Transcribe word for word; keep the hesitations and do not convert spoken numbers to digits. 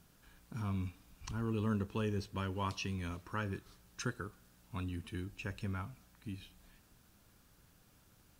Um, I really learned to play this by watching uh, Private Tricker on YouTube. Check him out. He's